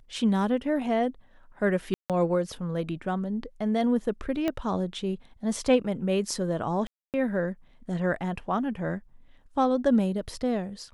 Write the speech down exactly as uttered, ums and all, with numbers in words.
She nodded her head, heard a few more words from Lady Drummond, and then with a pretty apology and a statement made so that all should hear her that her aunt wanted her, followed the maid upstairs.